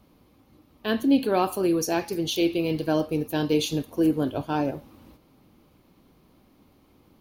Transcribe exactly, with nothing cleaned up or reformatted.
Anthony Garofoli was active in shaping and developing the foundation of Cleveland, Ohio.